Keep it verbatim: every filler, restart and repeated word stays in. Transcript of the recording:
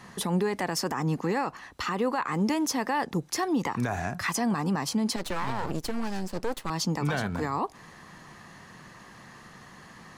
정도에 따라서 나뉘고요. 발효가 안 된 차가 녹차입니다. 네. 가장 많이 마시는 차죠. 네. 이정환 아나운서도 좋아하신다고 네, 하셨고요. 네.